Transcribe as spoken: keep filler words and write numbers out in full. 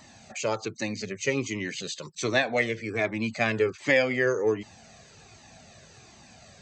Shots of things that have changed in your system. So that way, if you have any kind of failure or